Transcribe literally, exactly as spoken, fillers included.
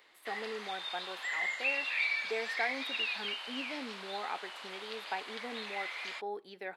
so many more bundles out there, there's starting to become even more opportunities by even more people either